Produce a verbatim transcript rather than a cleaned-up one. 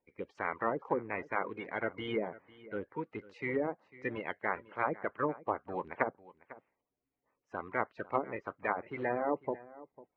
เกือบสามร้อยคนในซาอุดิอาระเบียโดยผู้ติดเชื้อจะมีอาการคล้ายกับโรคปอดบวมนะครับสำหรับเฉพาะในสัปดาห์ที่แล้วพบ